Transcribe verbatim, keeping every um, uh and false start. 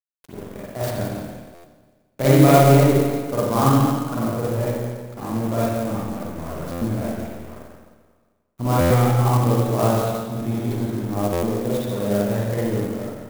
ऐसा कई बार ये प्रमाण का मतलब है कामों का हमारे यहाँ आम लोग पास हो जाता है कई लोग